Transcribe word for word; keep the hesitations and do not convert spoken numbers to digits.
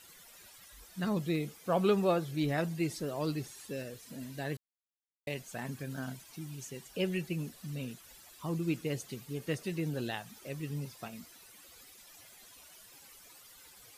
Now the problem was we have this uh, all this uh, direct sets, antennas, T V sets, everything made. How do we test it? We tested in the lab. Everything is fine.